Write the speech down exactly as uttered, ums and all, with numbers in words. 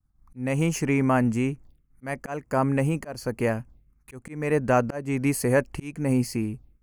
ਨਹੀਂ ਸ੍ਰੀਮਾਨ ਜੀ, ਮੈਂ ਕੱਲ੍ਹ ਕੰਮ ਨਹੀਂ ਕਰ ਸਕਿਆ ਕਿਉਂਕਿ ਮੇਰੇ ਦਾਦਾ ਜੀ ਦੀ ਸਿਹਤ ਠੀਕ ਨਹੀਂ ਸੀ।